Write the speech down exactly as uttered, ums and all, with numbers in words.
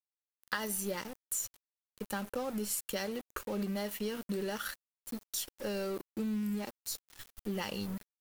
Asiat est un port d'escale pour les navires de l'Arctic euh, Umiaq Line.